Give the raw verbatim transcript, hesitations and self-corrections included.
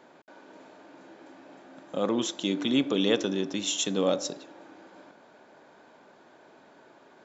русские клипы лето две тысячи двадцать